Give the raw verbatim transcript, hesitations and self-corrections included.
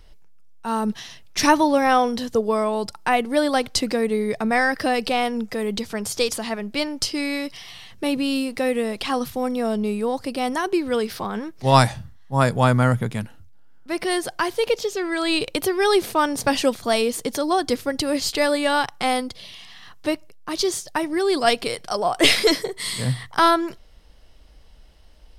um, travel around the world. I'd really like to go to America again, go to different states I haven't been to, maybe go to California or New York again. That'd be really fun. Why? Why? Why America again? Because I think it's just a really, it's a really fun, special place. It's a lot different to Australia, and but I just, I really like it a lot. Yeah. Um.